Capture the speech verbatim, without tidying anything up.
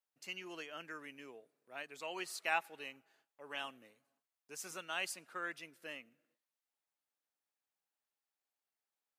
continually under renewal, right? There's always scaffolding around me. This is a nice, encouraging thing.